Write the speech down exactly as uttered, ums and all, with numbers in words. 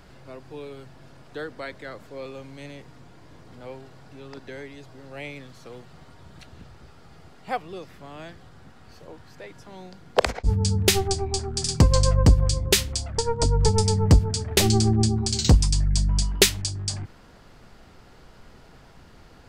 Gotta pull a dirt bike out for a little minute. You know, get a little dirty. It's been raining, so have a little fun. So stay tuned.